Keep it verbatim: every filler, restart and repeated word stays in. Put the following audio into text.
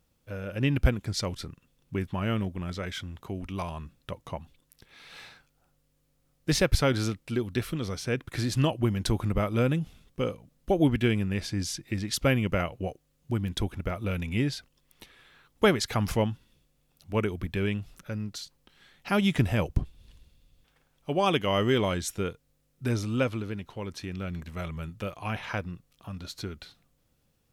uh, an independent consultant with my own organisation called larn dot com. This episode is a little different, as I said, because it's not women talking about learning, but what we'll be doing in this is is explaining about what women talking about learning is, where it's come from, what it will be doing, and how you can help. A while ago I realised that there's a level of inequality in learning development that I hadn't understood